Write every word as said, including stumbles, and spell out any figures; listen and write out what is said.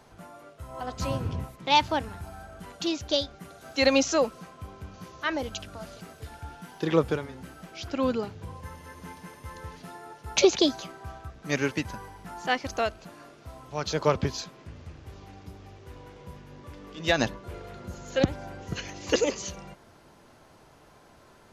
Palačinke. Reforma. Cheesecake. Tiramisu. Američki poslije. Triglav piramida. Štrudla. Cheesecake. Mirjor pita. Saher tort. Voćne korpice. Indijaner. Srnic. Srnic.